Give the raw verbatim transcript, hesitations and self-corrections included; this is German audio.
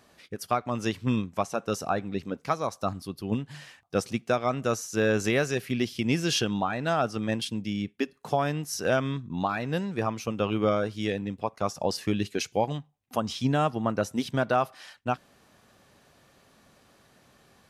Jetzt fragt man sich, hm, was hat das eigentlich mit Kasachstan zu tun? Das liegt daran, dass äh, sehr, sehr viele chinesische Miner, also Menschen, die Bitcoins ähm, minen, wir haben schon darüber hier in dem Podcast ausführlich gesprochen, von China, wo man das nicht mehr darf, nach